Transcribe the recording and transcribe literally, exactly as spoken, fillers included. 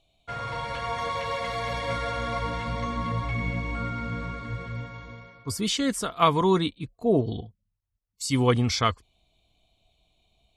Посвящается Авроре и Коулу. Всего один шаг.